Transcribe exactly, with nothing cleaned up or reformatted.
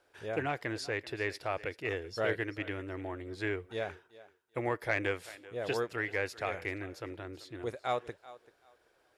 Yeah. They're not going to say today's topic is. Right. They're going to be doing their morning zoo. Yeah. And we're kind of yeah, just three guys talking, yeah. and sometimes, you know. Without the